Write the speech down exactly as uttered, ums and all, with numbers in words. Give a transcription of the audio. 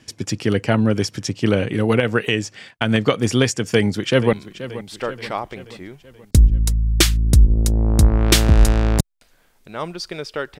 this particular camera, this particular, you know, whatever it is. And they've got this list of things which everyone, things which everyone start which everyone, shopping which everyone, too. Which everyone, which everyone. And now I'm just going to start